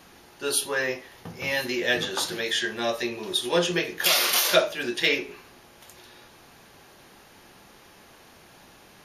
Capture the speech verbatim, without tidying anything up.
this way and the edges to make sure nothing moves. Once you make a cut, cut through the tape,